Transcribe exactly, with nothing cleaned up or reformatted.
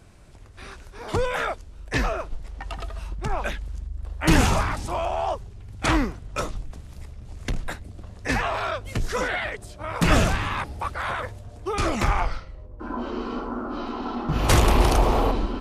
Asshole! Quit! Fucker!